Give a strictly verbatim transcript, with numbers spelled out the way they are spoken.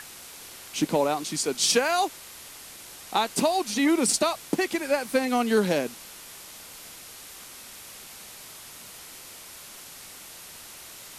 She called out and she said, Shell, I told you to stop picking at that thing on your head.